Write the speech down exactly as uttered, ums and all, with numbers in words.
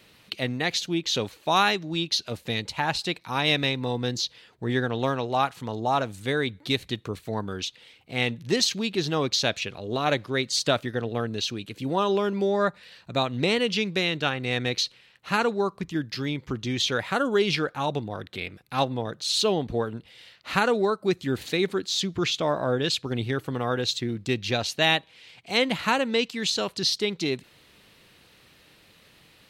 and next week. So five weeks of fantastic I M A moments where you're going to learn a lot from a lot of very gifted performers. And this week is no exception. A lot of great stuff you're going to learn this week. If you want to learn more about managing band dynamics, how to work with your dream producer, how to raise your album art game. Album art's so important. How to work with your favorite superstar artist. We're going to hear from an artist who did just that. And how to make yourself distinctive.